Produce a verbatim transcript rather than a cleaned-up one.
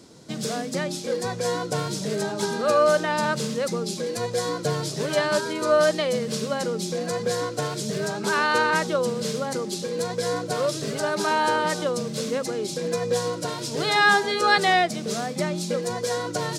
We are the one